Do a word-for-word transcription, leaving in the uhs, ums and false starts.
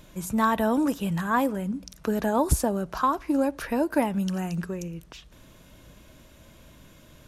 is not only an island, but also a popular programming language.